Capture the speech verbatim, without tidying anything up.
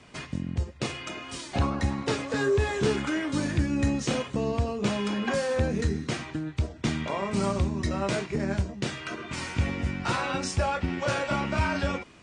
Again. I'm stuck with